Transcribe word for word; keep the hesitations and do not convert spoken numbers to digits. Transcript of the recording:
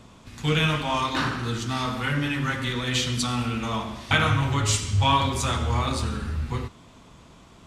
put in a bottle. There's not very many regulations on it at all. I don't know which bottles that was or what